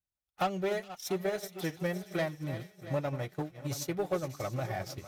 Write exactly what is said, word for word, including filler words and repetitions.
आं बे sewage treatment प्लान्टनि मोनामनायखौ इसेबो हजम खालामनो हायासै।